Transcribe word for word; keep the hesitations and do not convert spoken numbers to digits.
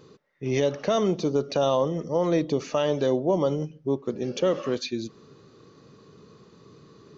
He had come to the town only to find a woman who could interpret his